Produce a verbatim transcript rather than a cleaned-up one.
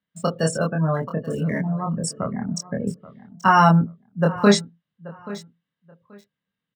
flip this open really quickly here, and I love this program. It's pretty. Um, the push, the push, the push.